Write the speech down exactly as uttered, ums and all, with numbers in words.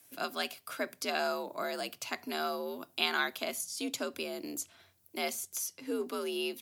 of like crypto or like techno anarchists, utopianists who believed